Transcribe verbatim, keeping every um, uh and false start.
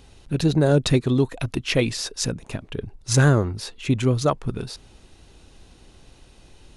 "Let us now take a look at the chase," said the captain. "Zounds, she draws up with us."